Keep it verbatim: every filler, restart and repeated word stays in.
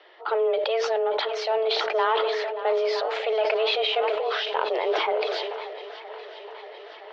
komme mit dieser Notation nicht klar, weil sie so viele griechische Buchstaben enthält.